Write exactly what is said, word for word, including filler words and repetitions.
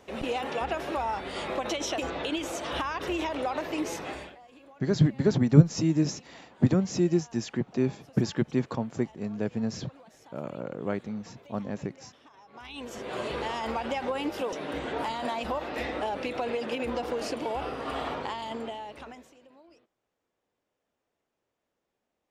He had a lot of uh, potential. In his heart, he had a lot of things. Because we, because we don't see this, we don't see this descriptive, prescriptive conflict in Levinas' uh, writings on ethics. Minds and what they are going through, and I hope uh, people will give him the full support and uh, come and see.